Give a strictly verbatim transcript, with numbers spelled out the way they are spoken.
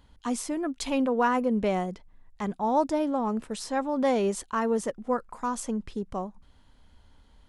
I soon obtained a wagon bed, and all day long for several days I was at work crossing people.